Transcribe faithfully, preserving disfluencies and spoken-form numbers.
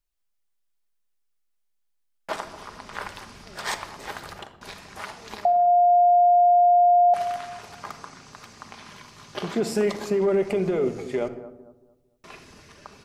Just see, see what it can do, Jim.